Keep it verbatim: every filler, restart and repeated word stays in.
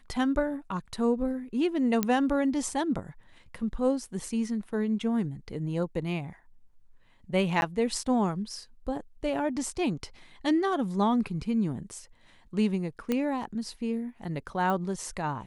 September, October, even November and December compose the season for enjoyment in the open air. They have their storms, but they are distinct and not of long continuance, leaving a clear atmosphere and a cloudless sky.